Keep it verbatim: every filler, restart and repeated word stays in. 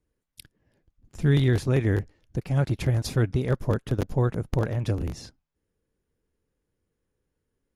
Three years later, the county transferred the airport to the Port of Port Angeles.